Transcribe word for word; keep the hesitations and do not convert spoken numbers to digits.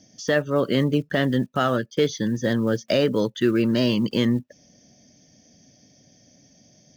several independent politicians and was able to remain in